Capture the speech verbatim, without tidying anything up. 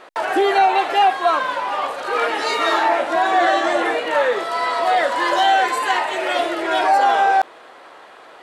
Tino, look up, love. Where? Second row.